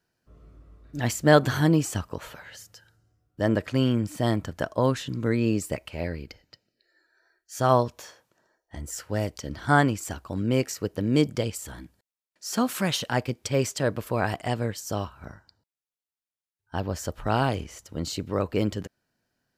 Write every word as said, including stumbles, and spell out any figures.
I smelled the honeysuckle first, then the clean scent of the ocean breeze that carried it. Salt and sweat and honeysuckle mixed with the midday sun, so fresh I could taste her before I ever saw her. I was surprised when she broke into the